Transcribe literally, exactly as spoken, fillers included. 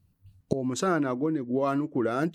Omusango nagwo ne gwanukula nti